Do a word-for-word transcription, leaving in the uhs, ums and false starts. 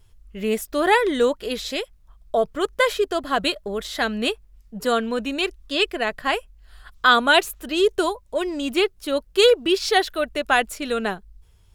রেস্তোরাঁর লোক এসে অপ্রত্যাশিতভাবে ওর সামনে জন্মদিনের কেক রাখায় আমার স্ত্রী তো ওর নিজের চোখকেই বিশ্বাস করতে পারছিল না!